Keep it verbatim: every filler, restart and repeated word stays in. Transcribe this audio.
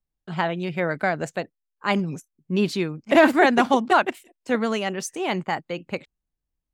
having you here regardless, but I need you for the whole book to really understand that big picture.